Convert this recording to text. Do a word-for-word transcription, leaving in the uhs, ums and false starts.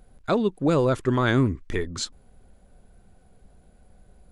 I'll look well after my own pigs.